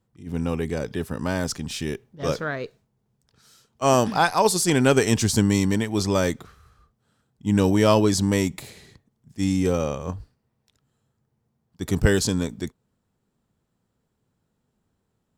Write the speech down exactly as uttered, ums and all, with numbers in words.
even though they got different masks and shit. That's but, right. Um, I also seen another interesting meme, and it was like, you know, we always make the uh, the comparison that the